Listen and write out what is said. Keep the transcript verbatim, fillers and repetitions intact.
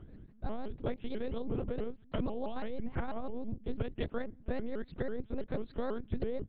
Like she is a little bit of a lion, how is it different than your experience in the Coast Guard today?